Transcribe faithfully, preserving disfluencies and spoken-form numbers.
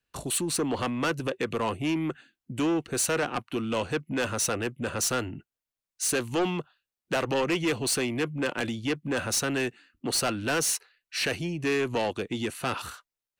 خصوص محمد و ابراهیم دو پسر عبدالله ابن حسن ابن حسن. سوم درباره حسین ابن علی ابن حسن مثلث شهید واقعه فخ.